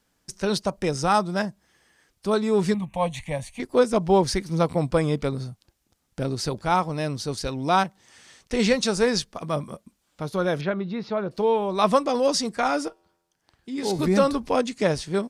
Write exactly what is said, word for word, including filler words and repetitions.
O trânsito tá pesado, né? Tô ali ouvindo o podcast. Que coisa boa, você que nos acompanha aí pelo, pelo seu carro, né? No seu celular. Tem gente, às vezes, pastor Leve, já me disse, olha, tô lavando a louça em casa e escutando o podcast, viu?